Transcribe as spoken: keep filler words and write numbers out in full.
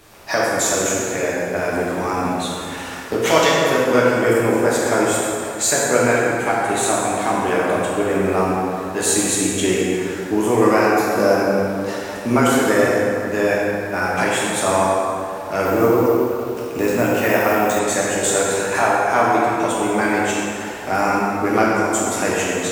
health and social care uh, requirements. The project that working with North West Coast Separate Medical Practice up in Cumbria, Doctor William Lum, the C C G, was all around, um, most of their, their uh, patients are uh, rural, there's no care homes, et cetera, so how, how we can possibly manage um, remote consultations